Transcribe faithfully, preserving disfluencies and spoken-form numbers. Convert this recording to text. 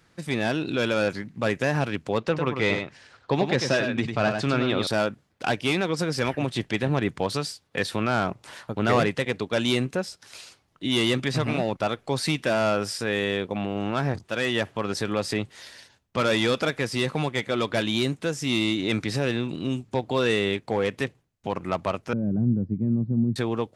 Al final, lo de la varita de Harry Potter, porque Porque, ¿cómo ¿cómo que que sa- se disparaste a disparaste una una niña? O niña? sea, aquí hay una cosa que se llama como chispitas mariposas. Es una, una Ok. varita que tú calientas y ella empieza como a Ujú. botar cositas, eh, como unas estrellas, por decirlo así. Pero hay otra que sí es como que lo calientas y empieza a salir un poco de cohete por la parte de adelante, así que no sé muy seguro